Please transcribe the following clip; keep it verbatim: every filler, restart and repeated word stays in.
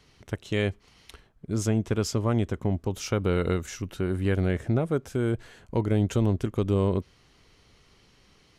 takie zainteresowanie, taką potrzebę wśród wiernych, nawet ograniczoną tylko do